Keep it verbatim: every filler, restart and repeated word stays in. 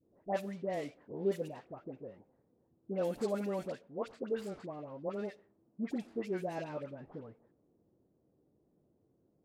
every day living that fucking thing. You know, until everyone's like, what's the business model? What are they? You can figure that out eventually.